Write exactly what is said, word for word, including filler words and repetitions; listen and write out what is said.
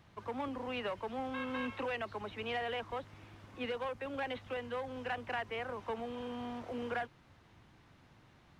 Como un ruido, como un trueno, como si viniera de lejos, y de golpe un gran estruendo, un gran cráter, como un, un gran...